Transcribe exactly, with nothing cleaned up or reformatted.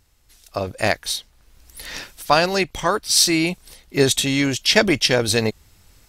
of x. Finally, part C is to use Chebyshev's inequality